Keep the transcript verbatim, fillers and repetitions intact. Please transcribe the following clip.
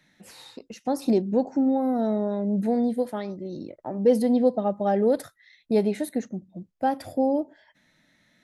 Je pense qu'il est beaucoup moins euh, bon niveau, enfin, il est en baisse de niveau par rapport à l'autre. Il y a des choses que je comprends pas trop.